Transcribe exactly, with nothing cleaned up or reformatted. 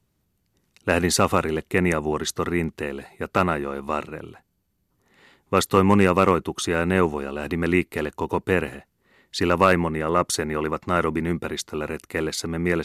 Lähdin safarille Keniavuoriston rinteelle ja Tanajoen varrelle. Vastoin monia varoituksia ja neuvoja lähdimme liikkeelle koko perhe, sillä vaimoni ja lapseni olivat Nairobin ympäristöllä retkellessämme mielestämme